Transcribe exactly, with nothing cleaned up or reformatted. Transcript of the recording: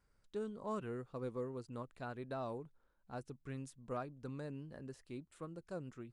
Stern order, however, was not carried out, as the prince bribed the men and escaped from the country.